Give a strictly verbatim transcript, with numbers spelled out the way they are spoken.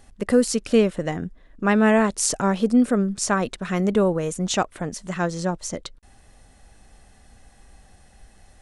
The coast is clear for them. My Marats are hidden from sight behind the doorways and shop fronts of the houses opposite.